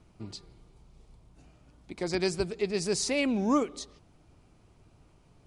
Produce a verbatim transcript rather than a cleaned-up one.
Because it is the, it is the same root